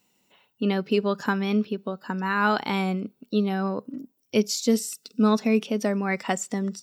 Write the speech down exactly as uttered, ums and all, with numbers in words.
You know, people come in, people come out, and, you know, it's just military kids are more accustomed